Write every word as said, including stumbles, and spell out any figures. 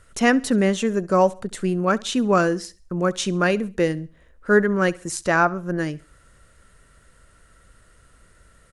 attempt to measure the gulf between what she was and what she might have been hurt him like the stab of a knife.